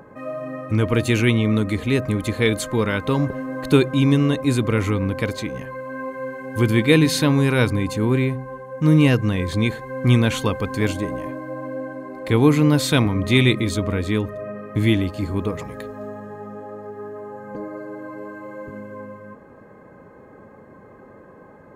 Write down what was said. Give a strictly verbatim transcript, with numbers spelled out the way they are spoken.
На протяжении многих лет не утихают споры о том, кто именно изображен на картине. Выдвигались самые разные теории, но ни одна из них не нашла подтверждения. Кого же на самом деле изобразил великий художник?